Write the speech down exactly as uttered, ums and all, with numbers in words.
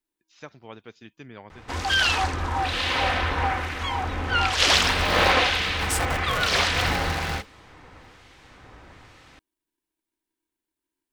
Certes, on peut avoir des facilités, mais en réalité...